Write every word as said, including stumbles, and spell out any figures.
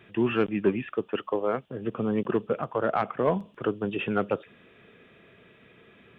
duże widowisko cyrkowe w wykonaniu grupy Accore Acro, które odbędzie się na placu